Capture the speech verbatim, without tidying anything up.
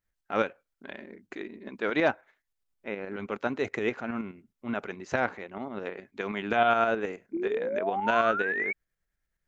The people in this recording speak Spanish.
a ver, eh, que en teoría eh, lo importante es que dejan un, un aprendizaje, ¿no? De, de humildad, de, de, de bondad, de,